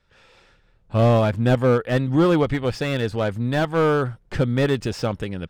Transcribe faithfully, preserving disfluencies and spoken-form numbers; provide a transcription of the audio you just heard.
Oh, I've never, and really what people are saying is, well, I've never committed to something in the